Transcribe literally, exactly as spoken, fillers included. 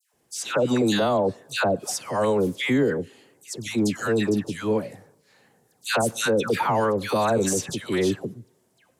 Suddenly now, that sorrow and fear is being turned into joy. That's the, the power of God in this situation.